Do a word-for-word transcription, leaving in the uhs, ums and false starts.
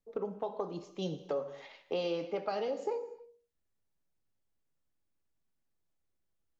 pero un poco distinto. Eh, ¿te parece?